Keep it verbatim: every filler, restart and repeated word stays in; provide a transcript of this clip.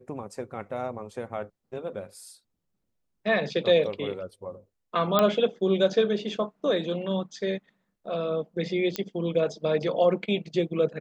একটু মাছের কাঁটা মাংসের হাড় দেবে, ব্যাস হ্যাঁ সেটাই আর তরতর কি। করে গাছ বড়। আমার আসলে ফুল গাছের বেশি শখ, তো এই জন্য হচ্ছে আহ বেশি বেশি ফুল গাছ বা এই যে অর্কিড যেগুলো